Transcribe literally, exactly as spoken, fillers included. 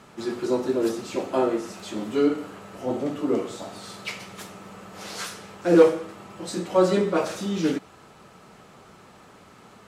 vous est présenté dans les sections un et section deux prendront tout leur sens. Alors, pour cette troisième partie, je vais